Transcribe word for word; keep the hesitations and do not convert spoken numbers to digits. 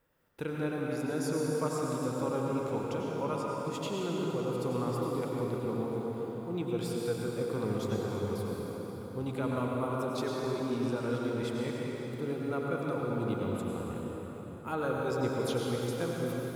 trenerem biznesu, facylitatorem i coachem oraz gościnnym wykładowcą na studiach podyplomowych Uniwersytetu Ekonomicznego we Wrocławiu. Monika ma bardzo ciepły i zaraźliwy śmiech, który na pewno umili Wam słuchanie. Ale bez niepotrzebnych wstępów